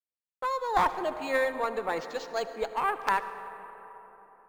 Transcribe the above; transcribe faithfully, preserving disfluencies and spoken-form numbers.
Though they'll often appear in one device just like the R PAC